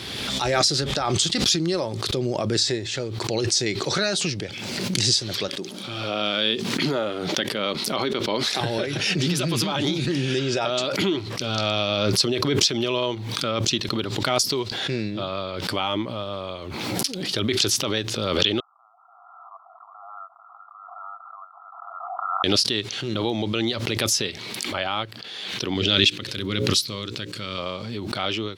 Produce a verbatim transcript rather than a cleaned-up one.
A já se zeptám, co tě přimělo k tomu, aby si šel k policii, k ochranné službě, jestli se nepletu? Uh, uh, tak uh, ahoj Pepo. Ahoj. Díky za pozvání. Není záč. Uh, uh, co mě jakoby přimělo uh, přijít jakoby do podcastu hmm. uh, k vám, uh, chtěl bych představit uh, veřejnost. Hmm. novou mobilní aplikaci Maják, kterou možná, když pak tady bude prostor, tak uh, ji ukážu.